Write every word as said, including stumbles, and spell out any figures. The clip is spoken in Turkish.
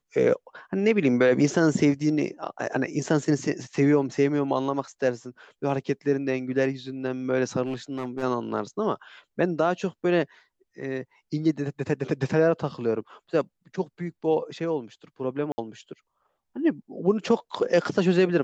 e, hani ne bileyim böyle bir insanın sevdiğini, hani insan seni se- seviyor mu sevmiyor mu anlamak istersin. Böyle hareketlerinden, güler yüzünden, böyle sarılışından falan anlarsın ama ben daha çok böyle e, ince det- det- det- detaylara takılıyorum. Mesela çok büyük bir şey olmuştur, problem olmuştur. Hani bunu çok e, kısa çözebilirim.